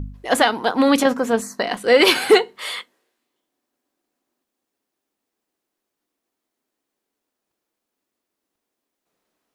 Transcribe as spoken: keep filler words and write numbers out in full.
O sea, mu- muchas cosas feas.